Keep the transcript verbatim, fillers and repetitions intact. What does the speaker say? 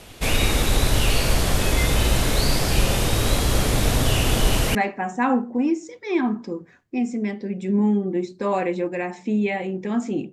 Vai passar o conhecimento, conhecimento de mundo, história, geografia, então assim,